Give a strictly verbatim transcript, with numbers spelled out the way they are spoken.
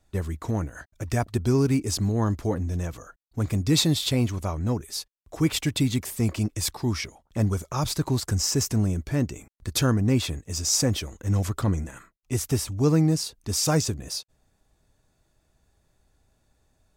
every corner, adaptability is more important than ever. When conditions change without notice, quick strategic thinking is crucial. And with obstacles consistently impending, determination is essential in overcoming them. It's this willingness, decisiveness,